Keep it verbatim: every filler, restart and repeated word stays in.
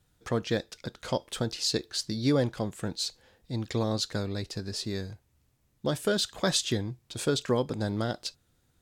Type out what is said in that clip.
project at COP twenty-six, the U N conference in Glasgow later this year. My first question to first Rob and then Matt